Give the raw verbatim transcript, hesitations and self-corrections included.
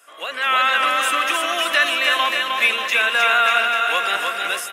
ونعلو سجودا لرب الجلال ومهما